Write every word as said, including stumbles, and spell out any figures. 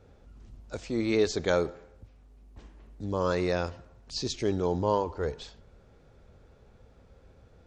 A few years ago, my uh, sister-in-law Margaret